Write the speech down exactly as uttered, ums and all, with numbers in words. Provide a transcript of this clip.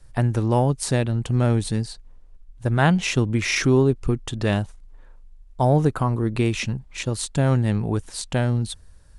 And the Lord said unto Moses, The man shall be surely put to death. All the congregation shall stone him with stones.